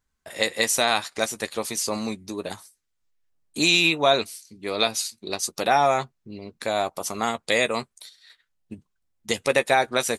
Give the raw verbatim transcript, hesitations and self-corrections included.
E- esas clases de CrossFit son muy duras. Y igual, yo las, las superaba, nunca pasó nada, pero después de cada clase